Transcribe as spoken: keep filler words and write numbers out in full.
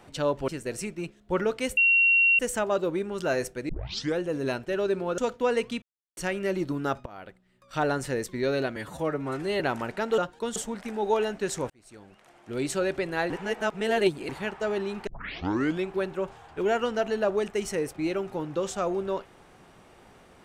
fichado por Manchester City, por lo que este sábado vimos la despedida del delantero de moda su actual equipo Zayn Iduna Park. Haaland se despidió de la mejor manera, marcándola con su último gol ante su afición. Lo hizo de penal. Melarey y el Hertha Berlín en el encuentro lograron darle la vuelta y se despidieron con dos a uno.